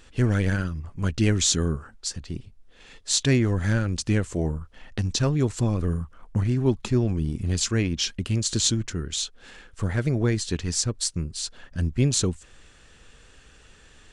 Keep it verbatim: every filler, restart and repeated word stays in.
"Here I am, my dear sir," said he. "Stay your hand, therefore, and tell your father, or he will kill me in his rage against the suitors, for having wasted his substance and been so